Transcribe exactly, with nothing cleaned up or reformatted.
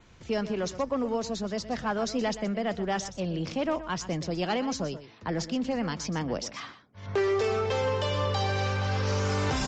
Cielos poco nubosos o despejados y las temperaturas en ligero ascenso. Llegaremos hoy a los quince de máxima en Huesca.